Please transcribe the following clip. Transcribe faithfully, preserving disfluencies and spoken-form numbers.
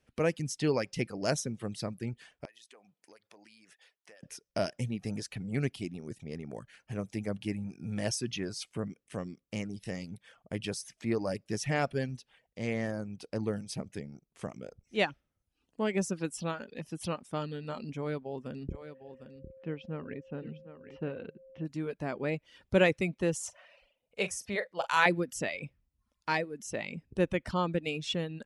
but I can still like take a lesson from something. I just don't like believe that uh, anything is communicating with me anymore. I don't think I'm getting messages from, from anything. I just feel like this happened and I learned something from it. Yeah. Well, I guess if it's not if it's not fun and not enjoyable, then enjoyable, then there's no reason, there's no reason to to do it that way. But I think this experience, I would say, I would say that the combination